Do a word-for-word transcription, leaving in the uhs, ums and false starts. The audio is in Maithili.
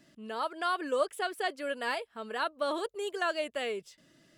नव नव लोकसभसँ जुड़नाय हमरा बहुत नीक लगैत अछि।